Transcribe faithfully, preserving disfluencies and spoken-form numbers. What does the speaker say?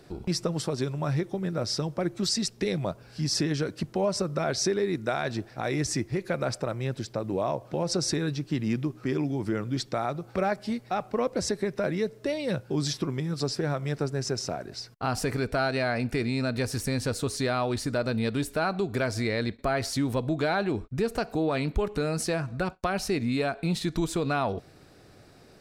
Estamos fazendo uma recomendação para que o sistema que seja, que possa dar celeridade a esse recadastramento estadual possa ser adquirido pelo governo do estado para que a própria secretaria tenha os instrumentos, as ferramentas necessárias. A secretária interina de Assistência Social e Cidadania do Estado, Graziele Paz Silva Bugalho, destacou a importância da parceria institucional.